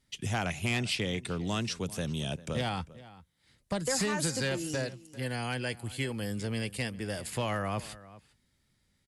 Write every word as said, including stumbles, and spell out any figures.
had a handshake or lunch with them yet. But yeah, but it there seems as if be. that you know, I like humans. I mean, they can't be that far off.